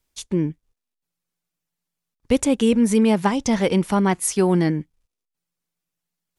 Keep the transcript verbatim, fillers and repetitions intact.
Bitte geben Sie mir weitere Informationen.